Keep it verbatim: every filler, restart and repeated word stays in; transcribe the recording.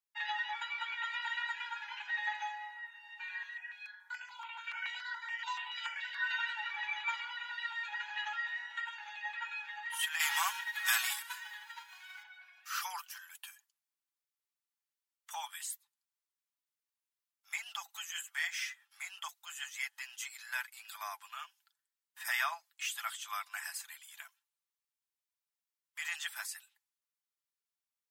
Süleyman Veliyev. Şor Cüllütü. Povest. bin dokuz yüz beş - bin dokuz yüz yedinci illər inqilabının fəal iştirakçılarına həsr eləyirəm. Birinci fəsil.